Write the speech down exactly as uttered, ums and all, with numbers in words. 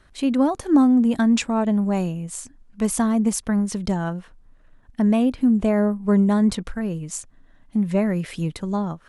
She dwelt among the untrodden ways, beside the springs of Dove, a maid whom there were none to praise, and very few to love.